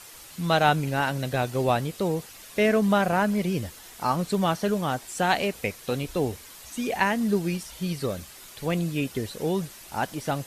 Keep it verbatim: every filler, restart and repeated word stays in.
Marami nga ang nagagawa nito pero marami rin ang sumasalungat sa epekto nito. Si Ann Louise Hizon, twenty-eight years old at isang